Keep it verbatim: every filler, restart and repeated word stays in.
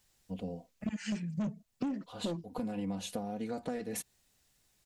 ほど。賢くなりました。ありがたいです。